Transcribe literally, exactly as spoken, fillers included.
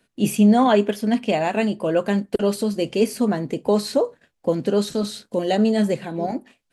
Y si no, hay personas que agarran y colocan trozos de queso mantecoso con trozos, con láminas de jamón